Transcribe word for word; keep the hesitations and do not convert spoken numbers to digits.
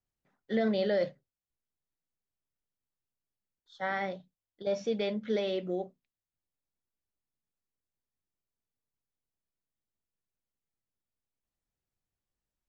เรื่องนี้เลยใช่ Resident Playbook